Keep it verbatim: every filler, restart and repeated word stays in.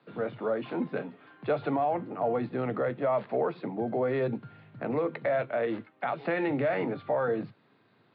Restorations, and Justin Malden always doing a great job for us, and we'll go ahead and look at a outstanding game as far as